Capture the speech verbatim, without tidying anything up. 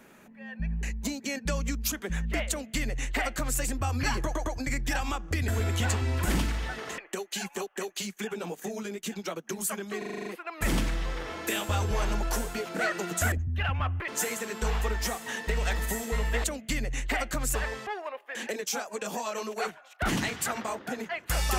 You ain't getting dough, you trippin'. Bitch, don't get it. Have a conversation about me. Broke, broke, broke, nigga, get out my business. In the kitchen. Don't keep, don't, don't keep flipping. I'm a fool in the kitchen. Drop a deuce in a minute. Down by one, I'm a cool big back over twenty. Get out my bitch. Jay's in the dope for the drop. They gon' act a fool when I'm bitch. Don't get it. Have a conversation. In the trap with the heart on the way. I ain't talking about penny.